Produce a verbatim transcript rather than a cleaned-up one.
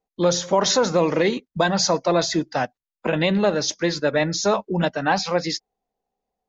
Les forces del rei van assaltar la ciutat, prenent-la després de vèncer una tenaç resistència.